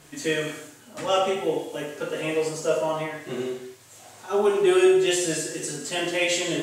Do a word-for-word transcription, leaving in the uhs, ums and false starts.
YouTube. A lot of people like put the handles and stuff on here. Mm-hmm. I wouldn't do it just as it's a temptation.